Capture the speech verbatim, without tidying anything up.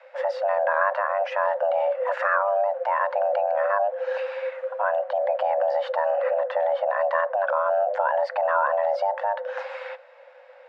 verschiedene Berater einschalten, die Erfahrung mit derartigen Dingen haben. Und die begeben sich dann natürlich in einen Datenraum, wo alles genau analysiert wird.